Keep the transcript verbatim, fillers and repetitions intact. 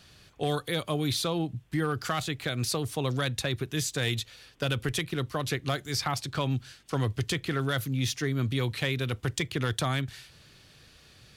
Or are we so bureaucratic and so full of red tape at this stage that a particular project like this has to come from a particular revenue stream and be okayed at a particular time?